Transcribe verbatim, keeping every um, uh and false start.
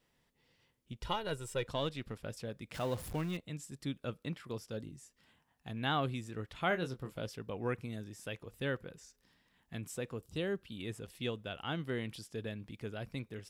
He taught as a psychology professor at the California Institute of Integral Studies, and now he's retired as a professor but working as a psychotherapist. And psychotherapy is a field that I'm very interested in because I think there's